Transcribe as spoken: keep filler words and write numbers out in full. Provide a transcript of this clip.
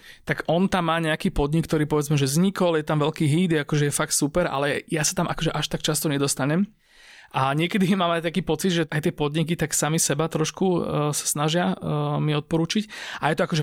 tak on tam má nejaký podnik, ktorý povedzme, že vznikol, je tam veľký hit, akože je fakt super, ale ja sa tam akože až tak často nedostanem. A niekedy mám aj taký pocit, že aj tie podniky tak sami seba trošku uh, sa snažia uh, mi odporučiť. A je to akože